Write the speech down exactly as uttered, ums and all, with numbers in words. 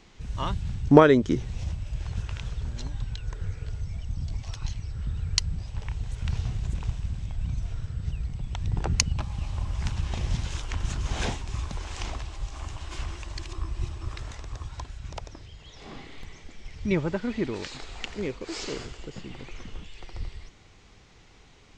А? Маленький. Не, фотографировала. Не, хорошо, спасибо.